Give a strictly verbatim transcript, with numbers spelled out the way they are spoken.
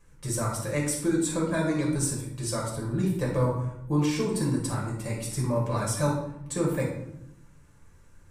Disaster experts hope having a Pacific Disaster Relief Depot will shorten the time it takes to mobilize help to affected